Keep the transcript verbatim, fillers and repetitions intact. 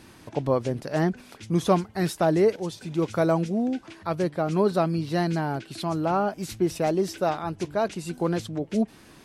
COP vingt et un. Nous sommes installés au studio Kalangou avec nos amis jeunes qui sont là, spécialistes en tout cas, qui s'y connaissent beaucoup.